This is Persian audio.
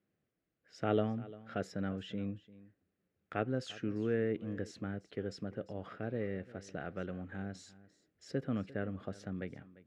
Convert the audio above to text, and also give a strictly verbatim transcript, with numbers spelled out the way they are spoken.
سلام، خسته نباشین. قبل از شروع این قسمت که قسمت آخر فصل اولمون هست، سه تا نکته رو میخواستم بگم.